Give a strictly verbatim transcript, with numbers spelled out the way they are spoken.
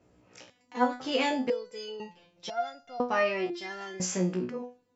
L K N Building, Jalan Toa Payoh, Jalan Sendulo.